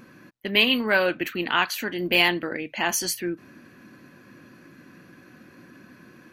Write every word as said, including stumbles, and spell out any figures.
The main road between Oxford and Banbury passes through